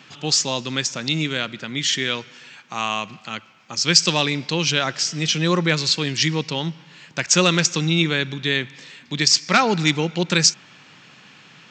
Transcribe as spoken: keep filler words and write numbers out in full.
poslal do mesta Ninive, aby tam išiel a, a, a zvestoval im to, že ak niečo neurobia so svojím životom, tak celé mesto Ninive bude, bude spravodlivo potrestané.